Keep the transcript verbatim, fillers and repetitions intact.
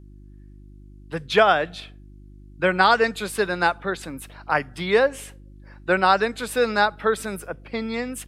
the judge, they're not interested in that person's ideas. They're not interested in that person's opinions.